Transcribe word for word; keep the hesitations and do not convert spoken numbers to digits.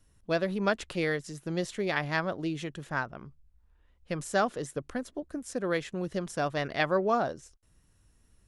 Whether he much cares is the mystery I haven't leisure to fathom. Himself is the principal consideration with himself, and ever was.